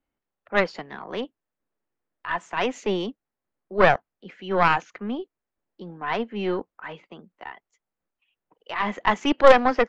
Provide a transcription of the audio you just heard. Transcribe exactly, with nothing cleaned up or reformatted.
Personally, as I see, well, if you ask me, in my view, I think that. Así podemos